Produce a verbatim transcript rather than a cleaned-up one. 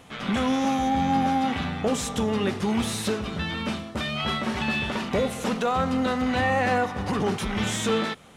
Nous, on se tourne les pouces, on fredonne un air où l'on tousse.